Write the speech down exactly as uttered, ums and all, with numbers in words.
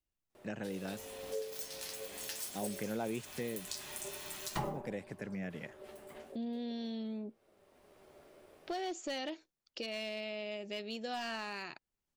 La realidad, aunque no la viste, ¿cómo crees que terminaría? Mm, puede ser que debido a